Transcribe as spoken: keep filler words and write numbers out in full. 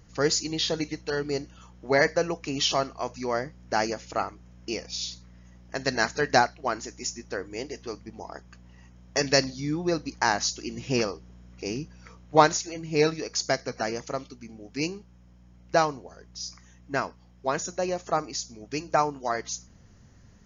First, initially determine where the location of your diaphragm is. And then after that, once it is determined, it will be marked. And then you will be asked to inhale, okay? Once you inhale, you expect the diaphragm to be moving downwards. Now, once the diaphragm is moving downwards,